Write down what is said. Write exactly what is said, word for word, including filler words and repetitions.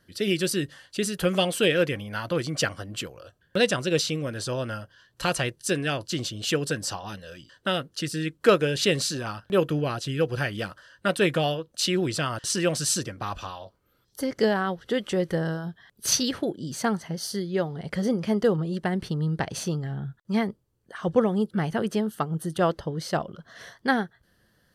这题就是其实囤房税 二点零 啊都已经讲很久了，我在讲这个新闻的时候呢，它才正要进行修正草案而已。那其实各个县市啊六都啊其实都不太一样，那最高七户以上啊适用是 四点八趴 哦。这个啊我就觉得七户以上才适用诶，可是你看对我们一般平民百姓啊，你看好不容易买到一间房子就要偷笑了，那